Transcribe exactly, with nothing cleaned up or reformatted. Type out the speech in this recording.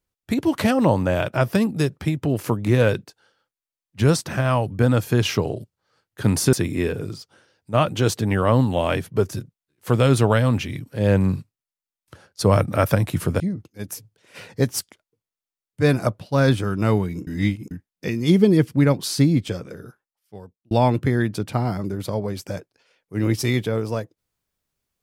people count on that. I think that people forget just how beneficial consistency is, not just in your own life, but to, for those around you. And so I, I thank you for that. It's, it's been a pleasure knowing you. And even if we don't see each other for long periods of time, there's always that when we see each other, it's like,